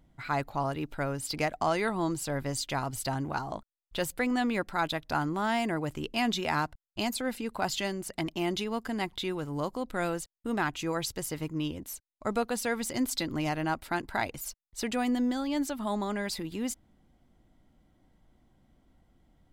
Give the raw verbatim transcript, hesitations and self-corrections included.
high-quality pros to get all your home service jobs done well. Just bring them your project online or with the Angie app, answer a few questions, and Angie will connect you with local pros who match your specific needs. Or book a service instantly at an upfront price. So join the millions of homeowners who use